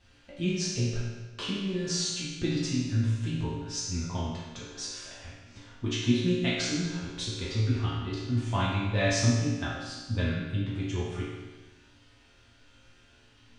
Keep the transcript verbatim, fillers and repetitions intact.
It's a peculiar stupidity and feebleness in the content of this affair, which gives me excellent hopes of getting behind it and finding there something else than an individual freak.